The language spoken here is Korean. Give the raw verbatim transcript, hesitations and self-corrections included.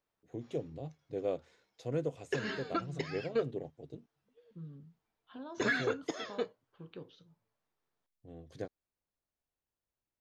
볼 게 없나? 내가 전에도 갔었는데 난 항상 외곽만 돌았거든? 음. 한라산은 그래서 생각보다 볼 게 없어. 어, 그냥